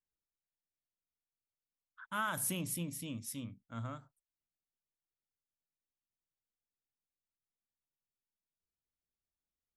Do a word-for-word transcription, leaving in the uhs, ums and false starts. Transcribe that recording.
Ah, sim, sim, sim, sim. Aham.